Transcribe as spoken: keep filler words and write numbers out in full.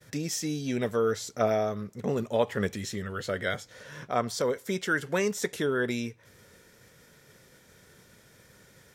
D C universe, um, well, an alternate D C universe, I guess. Um, so it features Wayne Security